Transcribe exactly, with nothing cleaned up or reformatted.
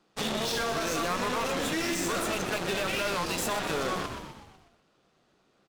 Il y a un moment, je me suis dit, bonne faire une plaque de verglas en descente. Euh,